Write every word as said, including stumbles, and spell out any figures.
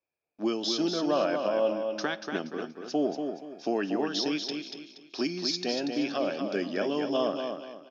will soon arrive on track number four. For your safety, please stand behind the yellow line.